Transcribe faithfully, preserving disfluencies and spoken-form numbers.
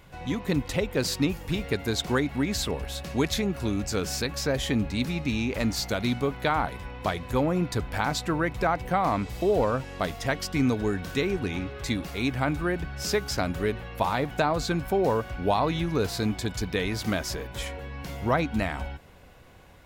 You can take a sneak peek at this great resource, which includes a six-session D V D and study book guide, by going to pastor rick dot com or by texting the word daily to eight hundred, six hundred, five thousand four while you listen to today's message. Right now.